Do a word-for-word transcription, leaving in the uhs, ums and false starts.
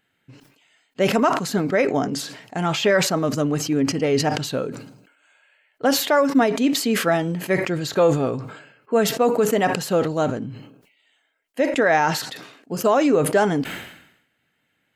They come up with some great ones, and I'll share some of them with you in today's episode. Let's start with my deep-sea friend, Victor Vescovo, who I spoke with in episode eleven. Victor asked, with all you have done in